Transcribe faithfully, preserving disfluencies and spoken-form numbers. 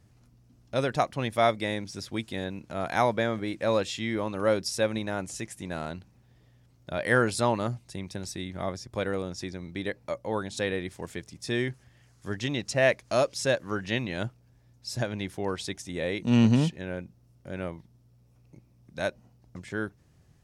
Other top twenty-five games this weekend, uh, Alabama beat L S U on the road seventy-nine sixty-nine. Uh, Arizona, team Tennessee obviously played earlier in the season, beat Oregon State eighty-four fifty-two. Virginia Tech upset Virginia seventy-four sixty-eight. Mm-hmm. Which in a, in a, that I'm sure